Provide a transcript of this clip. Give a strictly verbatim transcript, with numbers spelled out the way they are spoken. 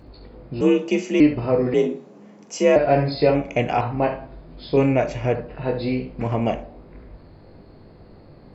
Zulkifli Baharudin, Chia An Siang, and Ahmad Sonaj Haji Muhammad.